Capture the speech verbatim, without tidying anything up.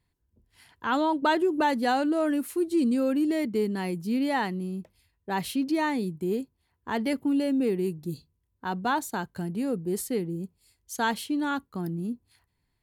Àwọn gbajúgbajà olórin Fújì ní orílẹ̀-èdè Nàìjíríà ni Ràsídì Àyìndé, Adékúnlé Mèrègè, Abbas Àkàndé Òbésèré, Ṣàkínà Àkànní,